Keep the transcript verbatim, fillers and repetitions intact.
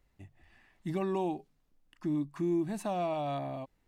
이걸로 그, 그 회사